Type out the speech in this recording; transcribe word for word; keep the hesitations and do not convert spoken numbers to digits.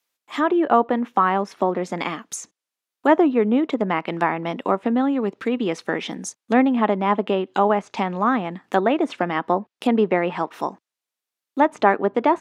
How do you open files, folders, and apps? Whether you're new to the Mac environment or familiar with previous versions, learning how to navigate O S ten Lion, the latest from Apple, can be very helpful. Let's start with the desktop.